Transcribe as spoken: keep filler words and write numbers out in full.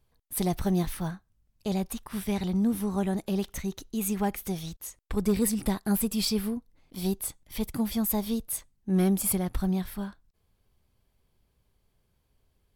C'est la première fois. Elle a découvert le nouveau roll-on électrique Easy Wax de Veet. Pour des résultats in-situ chez vous, Veet, faites confiance à Veet, même si c'est la première fois.